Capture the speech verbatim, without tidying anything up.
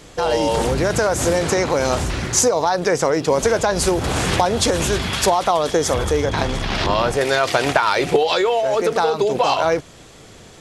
他的意图，我觉得这个十连这一回合是有发现对手的意图，这个战术完全是抓到了对手的这一个timing。好，现在要反打一波，哎呦，这么多毒宝。